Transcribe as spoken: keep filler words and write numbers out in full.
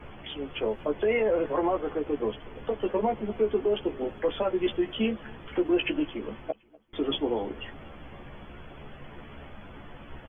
Нічого. А це є формат закритого доступу. Тобто формат закритого доступу посади дійсно ті, хто ближче до тіла. Це заслуговують.